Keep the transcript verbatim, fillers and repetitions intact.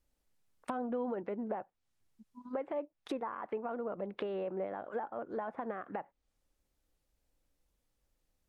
ฟังดูเหมือนเป็นแบบไม่ใช่กีฬาจริงฟังดูแบบเป็นเกมเลยแล้วแล้วแล้วชนะแบบ